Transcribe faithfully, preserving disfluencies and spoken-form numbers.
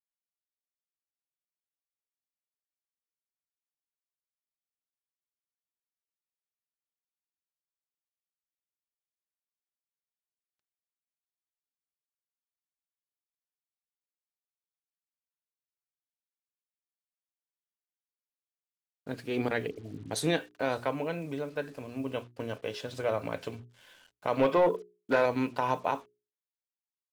Nanti kayak gimana kayak gimana? Maksudnya eh, kamu kan bilang tadi temenmu punya punya passion segala macem. Kamu tuh dalam tahap apa?